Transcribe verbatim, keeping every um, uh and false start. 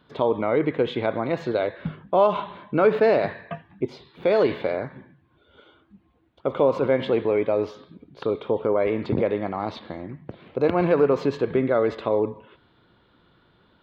told no because she had one yesterday. Oh, no fair. It's fairly fair. Of course, eventually Bluey does sort of talk her way into getting an ice cream. But then when her little sister Bingo is told